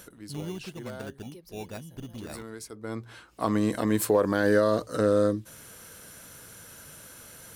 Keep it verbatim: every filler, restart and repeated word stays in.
vizuális világ, képzőművészetben, ami, ami formálja uh,